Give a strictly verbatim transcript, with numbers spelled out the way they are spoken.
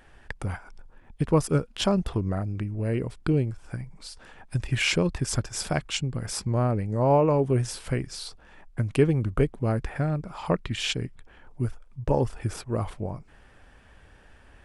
that it was a gentlemanly way of doing things, and he showed his satisfaction by smiling all over his face and giving the big white hand a hearty shake with both his rough ones.